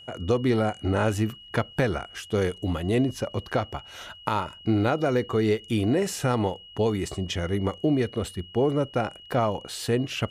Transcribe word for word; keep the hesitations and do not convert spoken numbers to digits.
dobila naziv kapela, što je umanjenica od kapa, a nadaleko je i ne samo povjesničarima umjetnosti poznata kao Saint